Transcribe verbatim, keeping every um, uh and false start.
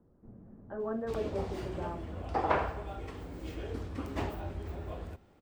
I wonder what this is about.